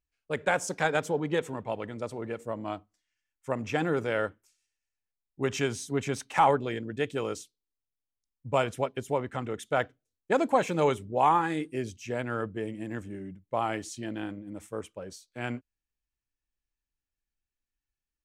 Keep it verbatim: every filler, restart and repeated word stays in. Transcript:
Like that's the kind, that's what we get from Republicans. That's what we get from uh, from Jenner there, which is which is cowardly and ridiculous. But it's what it's what we come to expect. The other question, though, is why is Jenner being interviewed by C N N in the first place? And